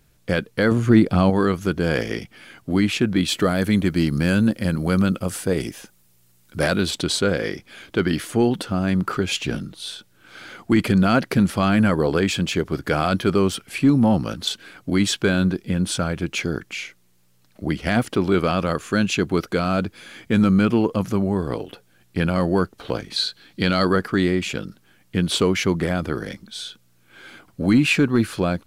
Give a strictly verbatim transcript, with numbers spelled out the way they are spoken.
At every hour of the day, we should be striving to be men and women of faith. That is to say, to be full-time Christians. We cannot confine our relationship with God to those few moments we spend inside a church. We have to live out our friendship with God in the middle of the world, in our workplace, in our recreation, in social gatherings. We should reflect